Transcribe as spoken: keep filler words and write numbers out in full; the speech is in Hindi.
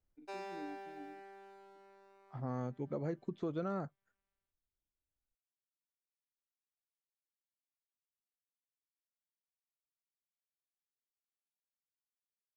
हाँ तो क्या भाई, खुद सोचो ना।